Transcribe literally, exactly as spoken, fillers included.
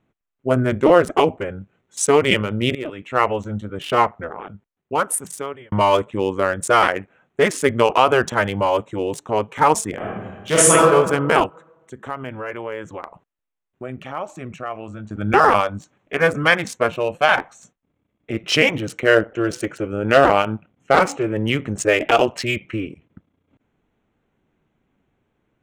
When the doors open, sodium immediately travels into the shock neuron. Once the sodium molecules are inside, they signal other tiny molecules called calcium, just like those in milk, to come in right away as well. When calcium travels into the neurons, it has many special effects. It changes characteristics of the neuron faster than you can say L T P.